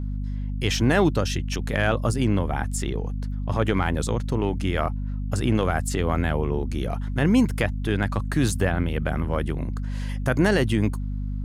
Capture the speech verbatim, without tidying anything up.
És ne utasítsuk el az innovációt. A hagyomány az ortológia, az innováció a neológia. Mert mindkettőnek a küzdelmében vagyunk. Tehát ne legyünk